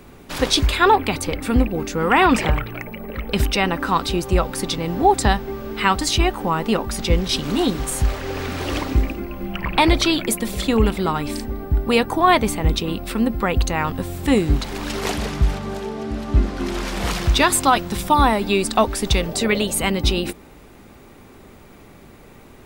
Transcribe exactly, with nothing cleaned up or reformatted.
but she cannot get it from the water around her. If Jenna can't use the oxygen in water, how does she acquire the oxygen she needs? Energy is the fuel of life. We acquire this energy from the breakdown of food. Just like the fire used oxygen to release energy